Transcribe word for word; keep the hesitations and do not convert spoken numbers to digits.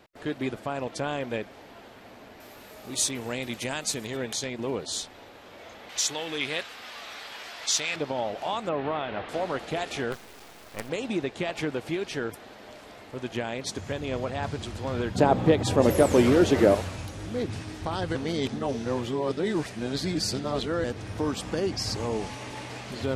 Could be the final time that we see Randy Johnson here in Saint Louis. Slowly hit. Sandoval on the run, a former catcher, and maybe the catcher of the future for the Giants, depending on what happens with one of their top picks from a couple of years ago. Made five and eight. No, there was uh, they were disease, and now they're at first base. So he's a